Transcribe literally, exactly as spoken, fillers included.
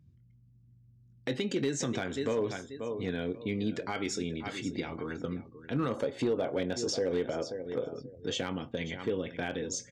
I think it is sometimes it is both. Sometimes both. You know, you need to, obviously you need to feed the algorithm. I don't know if I feel that way necessarily about the, the Xiaoma thing. I feel like that is